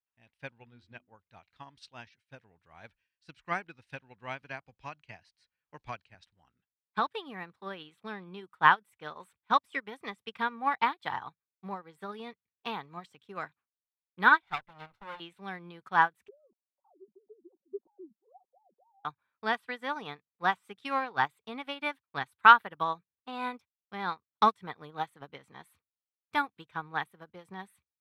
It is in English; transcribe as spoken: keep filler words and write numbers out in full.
at federalnewsnetwork.com slash Federal Drive. Subscribe to the Federal Drive at Apple Podcasts or Podcast One. Helping your employees learn new cloud skills helps your business become more agile, more resilient, and more secure. Not helping employees learn new cloud skills. Less resilient, less secure, less innovative, less profitable, and, well, ultimately less of a business. Don't become less of a business.